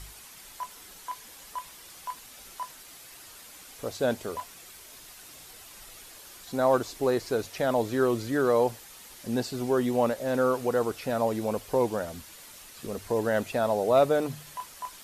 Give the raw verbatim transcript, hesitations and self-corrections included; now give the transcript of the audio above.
Press enter. So now our display says channel zero zero, and this is where you want to enter whatever channel you want to program. So you want to program channel eleven.